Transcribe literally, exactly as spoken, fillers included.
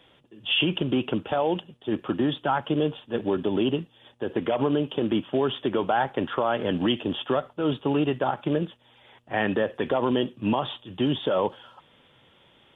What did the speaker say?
she can be compelled to produce documents that were deleted, that the government can be forced to go back and try and reconstruct those deleted documents, and that the government must do so